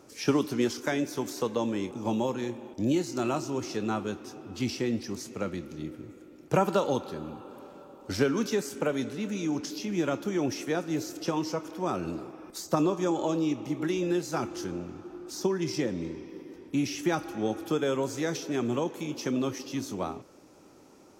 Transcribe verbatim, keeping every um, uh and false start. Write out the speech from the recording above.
Wśród mieszkańców Sodomy i Gomory nie znalazło się nawet dziesięciu sprawiedliwych. Prawda o tym, że ludzie sprawiedliwi i uczciwi ratują świat, jest wciąż aktualna. Stanowią oni biblijny zaczyn, sól ziemi i światło, które rozjaśnia mroki i ciemności zła.